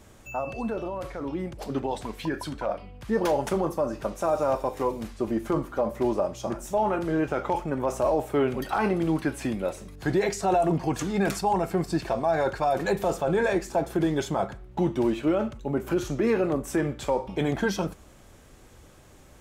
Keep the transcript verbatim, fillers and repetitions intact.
haben unter dreihundert Kalorien und du brauchst nur vier Zutaten. Wir brauchen fünfundzwanzig Gramm zarte Haferflocken sowie fünf Gramm Flohsamenschalen. Mit zweihundert Milliliter kochendem Wasser auffüllen und eine Minute ziehen lassen. Für die Extraladung Proteine zweihundertfünfzig Gramm Magerquark und etwas Vanilleextrakt für den Geschmack. Gut durchrühren und mit frischen Beeren und Zimt toppen. In den Kühlschrank